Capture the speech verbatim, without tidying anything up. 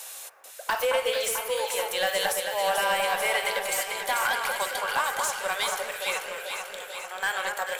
avere degli sfoghi al di là della scuola e avere delle possibilità anche controllate sicuramente, perché non hanno l'età per